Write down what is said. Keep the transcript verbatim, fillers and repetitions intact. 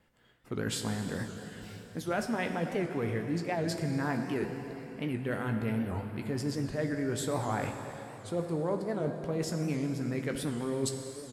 for their slander. And so that's my, my takeaway here. These guys cannot get any dirt on Daniel because his integrity was so high. So if the world's going to play some games and make up some rules